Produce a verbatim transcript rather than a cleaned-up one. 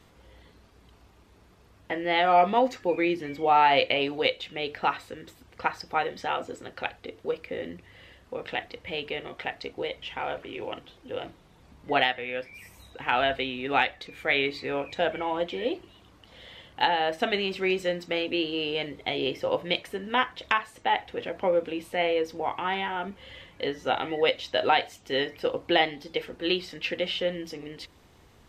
And there are multiple reasons why a witch may class them, classify themselves as an eclectic Wiccan, or eclectic pagan, or eclectic witch, however you want to do it. Whatever you, however you like to phrase your terminology. Uh, some of these reasons may be in a sort of mix and match aspect, which I probably say is what I am, is that I'm a witch that likes to sort of blend different beliefs and traditions and